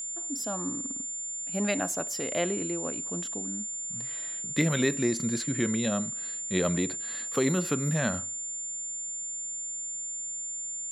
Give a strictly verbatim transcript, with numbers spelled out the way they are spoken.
som henvender sig til alle elever i grundskolen. Det her med letlæsning, det skal vi høre mere om, øh, om lidt. For emnet for den her